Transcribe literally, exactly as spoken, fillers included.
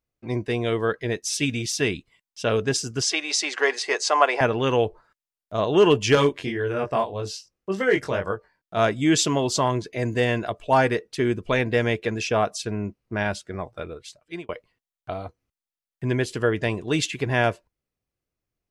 thing over, and it's C D C. So this is the C D C's greatest hit. Somebody had a little a little joke here that I thought was was very clever. Uh, used some old songs and then applied it to the pandemic and the shots and mask and all that other stuff. Anyway, uh, in the midst of everything, at least you can have